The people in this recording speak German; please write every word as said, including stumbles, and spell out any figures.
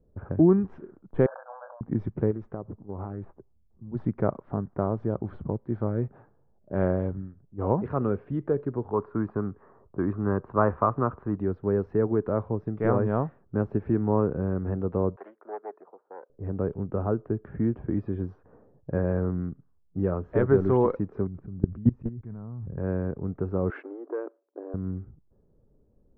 Okay. Und check unsere Playlist ab, die heisst Musica Fantasia auf Spotify. Ähm, ja. Ich habe noch ein Feedback bekommen zu, unserem, zu unseren zwei Fasnachtsvideos, die ja sehr gut angekommen sind. Gerne, ja. Merci vielmals, ähm, habt ihr da reingeschaut. Ich hoffe, ihr habt euch unterhalten gefühlt. Für uns ist es ähm, ja, sehr, sehr lustig so, zum, zum dabei sein. Genau. Äh, und das auch schneiden. Ähm,